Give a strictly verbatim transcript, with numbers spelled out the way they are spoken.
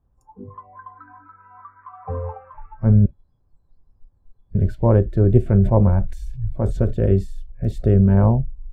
and export it to different formats, for such as H T M L,